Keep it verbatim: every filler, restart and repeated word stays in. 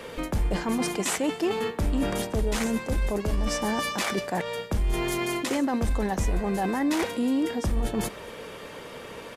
Dejamos que seque y posteriormente volvemos a aplicar. Bien, vamos con la segunda mano y hacemos un